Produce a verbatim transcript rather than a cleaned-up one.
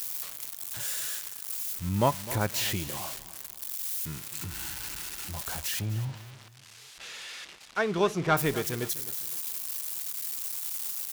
Mochaccino. Mochaccino? Einen großen Kaffee bitte mit...